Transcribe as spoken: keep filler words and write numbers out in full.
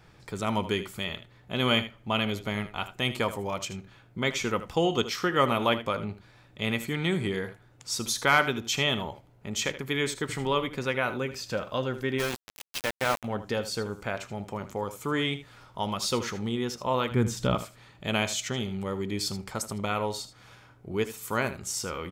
because I'm a big fan. Anyway, my name is Baron. I thank y'all for watching. Make sure to pull the trigger on that like button. And if you're new here, subscribe to the channel. And check the video description below because I got links to other videos. Check out more Dev Server Patch one point four three, all my social medias, all that good stuff. And I stream where we do some custom battles with friends. So